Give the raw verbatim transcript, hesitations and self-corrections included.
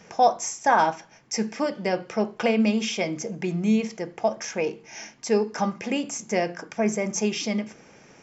port staff to put the proclamation beneath the portrait to complete the presentation